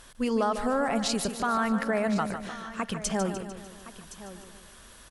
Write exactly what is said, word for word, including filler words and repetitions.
We love her, and she's a fine grandmother, I can tell you.